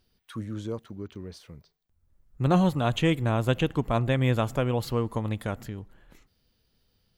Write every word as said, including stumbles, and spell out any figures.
to user to go to restaurant. Mnoho značiek na začiatku pandémie zastavilo svoju komunikáciu.